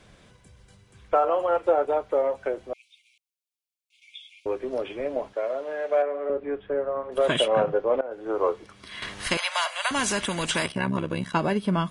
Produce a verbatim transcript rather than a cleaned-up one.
سلام عرض ادب دارم خدمت وادی مجری محترم برنامه رادیو تهران و شنوندگان عزیز رادیو. خیلی ممنونم ازتون، متشکرم. حالا با این خبری که من